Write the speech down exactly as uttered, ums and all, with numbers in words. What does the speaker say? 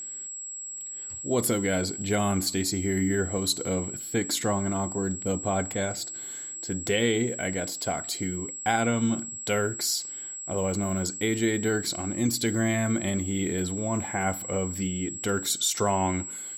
What's up, guys? John Stacy here, your host of Thick, Strong, and Awkward, the podcast. Today, I got to talk to Adam Dirks, otherwise known as A J Dirks on Instagram, and he is one half of the Dirks Strong